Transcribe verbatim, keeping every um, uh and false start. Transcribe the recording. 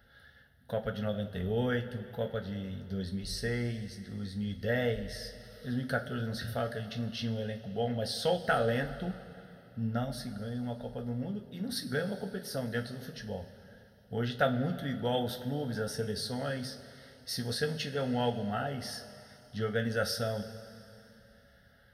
Copa de noventa e oito, Copa de dois mil e seis, dois mil e dez, dois mil e quatorze não se fala que a gente não tinha um elenco bom, mas só o talento não se ganha uma Copa do Mundo e não se ganha uma competição dentro do futebol. Hoje está muito igual os clubes, as seleções. Se você não tiver um algo mais de organização,